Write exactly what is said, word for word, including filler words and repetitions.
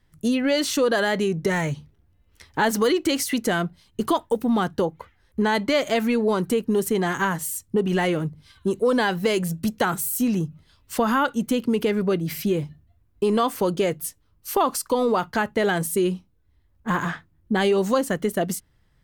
e raise shoulder that day die. As body take sweet am, e come open my talk. Na there everyone take know say na ass, no be lion. E own a vex, beat am silly for how e take make everybody fear. E not forget, fox come waka tell am say, ah ah, na your voice I take sabi.